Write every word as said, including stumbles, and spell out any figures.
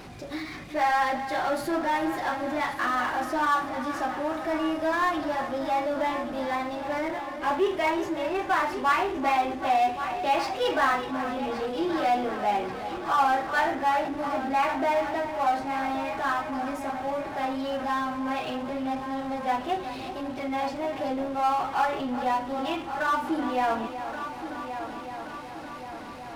So guys मुझे सो आप मुझे सपोर्ट करिएगा ये येलो बेल्ट दिलाने पर। अभी गाइस मेरे पास वाइट बेल्ट है, टेस्ट के बाद मुझे मिलेगी येलो बेल्ट। और पर गाइस मुझे ब्लैक बेल्ट तक पहुंचना है, तो आप मुझे सपोर्ट करिएगा। मैं इंटरनेशनल में जाके इंटरनेशनल खेलूँगा और इंडिया के लिए ट्रॉफी ले आऊँगा।